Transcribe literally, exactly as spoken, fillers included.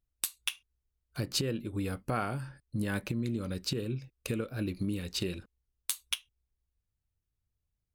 acel i wi apar nya ki million acel kelo alip mia acel.